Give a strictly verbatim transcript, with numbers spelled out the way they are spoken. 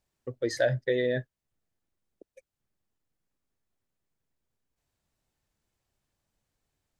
los paisajes que hay allá.